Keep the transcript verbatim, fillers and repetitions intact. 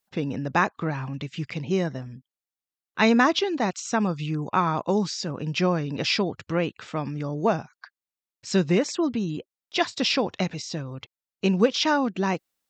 in the background if you can hear them. I imagine that some of you are also enjoying a short break from your work. So this will be just a short episode in which I would like